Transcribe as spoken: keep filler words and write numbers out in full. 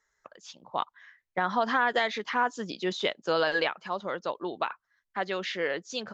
的情况。然后他但是他自己就选择了两条腿走路吧，他就是尽可